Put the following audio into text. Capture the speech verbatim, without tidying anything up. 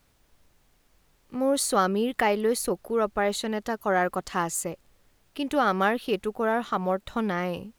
মোৰ স্বামীৰ কাইলৈ চকুৰ অপাৰেশ্যন এটা কৰাৰ কথা আছে কিন্তু আমাৰ সেইটো কৰাৰ সামৰ্থ্য নাই।